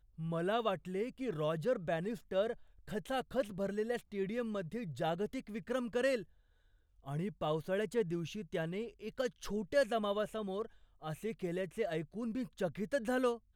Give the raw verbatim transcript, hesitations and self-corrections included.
मला वाटले की रॉजर बॅनिस्टर खचाखच भरलेल्या स्टेडियममध्ये जागतिक विक्रम करेल आणि पावसाळ्याच्या दिवशी त्याने एका छोट्या जमावासमोर असे केल्याचे ऐकून मी चकितच झालो.